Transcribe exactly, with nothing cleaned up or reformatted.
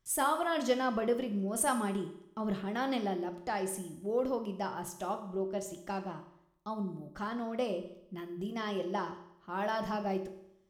ಸಾವಿರಾರು ಜನ ಬಡವ್ರಿಗ್ ಮೋಸ ಮಾಡಿ ಅವ್ರ್ ಹಣನೆಲ್ಲ ಲಪಟಾಯ್ಸಿ ಓಡ್ಹೋಗಿದ್ದ ಆ ಸ್ಟಾಕ್ ಬ್ರೋಕರ್ ಸಿಕ್ಕಾಗ ಅವ್ನ್ ಮುಖ ನೋಡೇ ನನ್ ದಿನ ಎಲ್ಲ ಹಾಳಾದ್ಹಾಗಾಯ್ತು.